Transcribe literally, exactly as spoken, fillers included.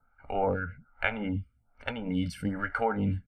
or any any needs for your recording